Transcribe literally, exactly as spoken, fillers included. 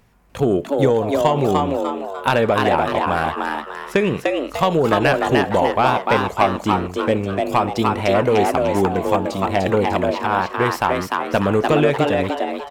ถูกโยนข้อมูลอะไรบางอย่างออกมาซึ่งข้อมูลนั้นน่ะถูกบอกว่าเป็นความจริงเป็นความจริงแท้โดยสมบูรณ์เป็นความจริงแท้โดยธรรมชาติด้วยซ้ำแต่มนุษย์ก็เลือกที่จะไม่